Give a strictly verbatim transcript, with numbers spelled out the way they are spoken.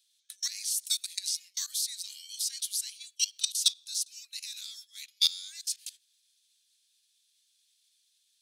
Grace through his mercy, as the old saints would say, he woke us up this morning in our right minds.